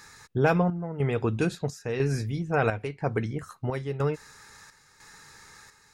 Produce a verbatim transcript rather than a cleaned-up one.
L'amendement numéro deux cent seize vise à la rétablir moyennant une